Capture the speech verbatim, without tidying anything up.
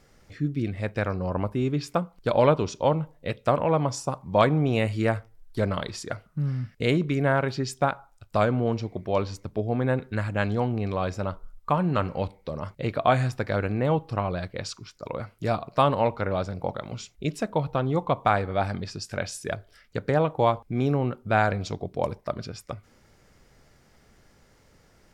hyvin heteronormatiivista, ja oletus on, että on olemassa vain miehiä ja naisia. Mm. Ei-binäärisistä tai muun sukupuolisesta puhuminen nähdään jonkinlaisena kannanottona, eikä aiheesta käydä neutraaleja keskusteluja. Ja tää on olkkarilaisen kokemus. Itse kohtaan joka päivä vähemmistöstressiä ja pelkoa minun väärin sukupuolittamisesta.